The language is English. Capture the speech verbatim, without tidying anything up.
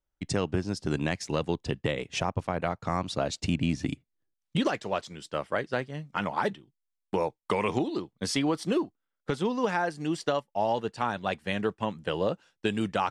retail business to the next level today. Shopify.com slash TDZ. You like to watch new stuff, right, Zygang? I know I do. Well, go to Hulu and see what's new. Because Hulu has new stuff all the time, like Vanderpump Villa, the new doc